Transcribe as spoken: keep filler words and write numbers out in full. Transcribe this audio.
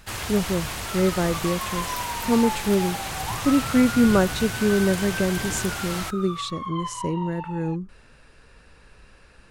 Little, grave-eyed Beatrice, tell me truly, would it grieve you much if you were never again to sit here with Alicia in the same red room?